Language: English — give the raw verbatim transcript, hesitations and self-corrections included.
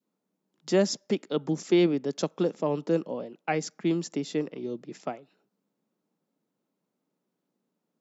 Just pick a buffet with a chocolate fountain or an ice cream station and you'll be fine.